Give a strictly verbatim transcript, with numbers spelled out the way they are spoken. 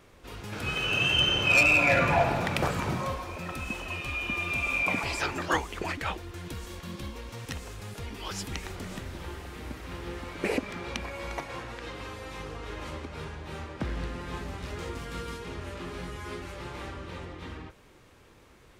Oh, he's on the road. You want to go? He must be.